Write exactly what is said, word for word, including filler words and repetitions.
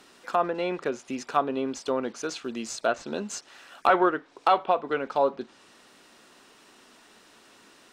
common name because these common names don't exist for these specimens. I were to, I'm probably going to call it the